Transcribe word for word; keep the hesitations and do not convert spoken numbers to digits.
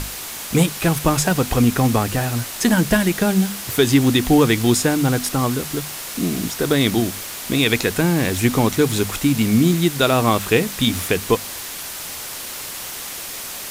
Mais quand vous pensez à votre premier compte bancaire, tu sais, dans le temps à l'école, là, vous faisiez vos dépôts avec vos scènes dans la petite enveloppe. Là. Hum, c'était bien beau. Mais avec le temps, ce vieux compte-là vous a coûté des milliers de dollars en frais, puis vous ne faites pas.